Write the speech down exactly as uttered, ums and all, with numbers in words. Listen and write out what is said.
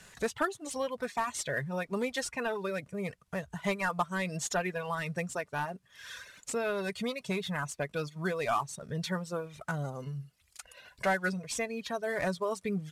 this person's a little bit faster. Like, let me just kind of like, you know, hang out behind and study their line, things like that. So the communication aspect was really awesome in terms of um, drivers understanding each other, as well as being